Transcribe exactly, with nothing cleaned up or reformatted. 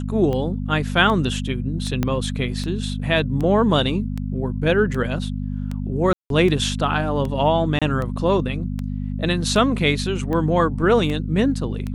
school, I found the students, in most cases, had more money, were better dressed, wore the latest style of all manner of clothing, and in some cases were more brilliant mentally.